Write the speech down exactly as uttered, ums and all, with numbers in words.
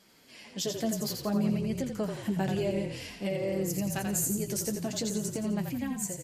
Że w ten sposób łamiemy nie tylko bariery e, związane z niedostępnością ze względu na finanse.